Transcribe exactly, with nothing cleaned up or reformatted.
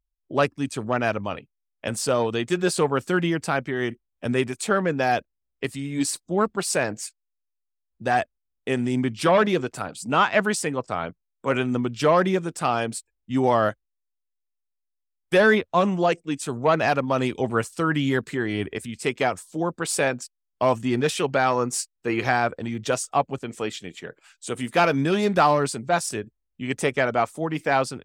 likely to run out of money. And so they did this over a thirty-year time period, and they determined that if you use four percent, that in the majority of the times, not every single time, but in the majority of the times, you are very unlikely to run out of money over a thirty-year period if you take out four percent of the initial balance that you have and you adjust up with inflation each year. So if you've got a million dollars invested, you could take out about forty thousand